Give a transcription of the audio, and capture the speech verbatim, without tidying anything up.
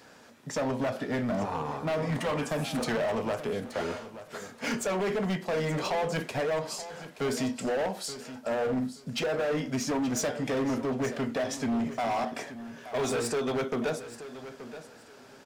Because I'll have left it in now. Oh, now that you've drawn attention to it, I'll have left it in. So we're going to be playing Hordes of Chaos versus Dwarfs. Um, Jebe, this is only the second game of the Whip of Destiny arc. Oh, is there still the Whip of Destiny?